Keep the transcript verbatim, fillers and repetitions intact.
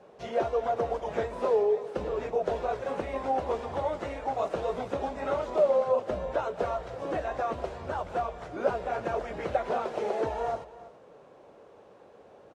Guiado, mas no mundo pensou. Eu ligo pro trás, eu vivo quando contigo. Vacilas um segundo e não estou. Down top, stand up, now flop. Lanka, now we beat the clock.